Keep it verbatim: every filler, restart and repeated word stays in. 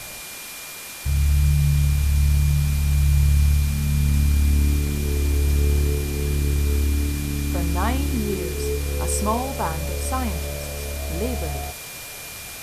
For nine years, a small band of scientists labored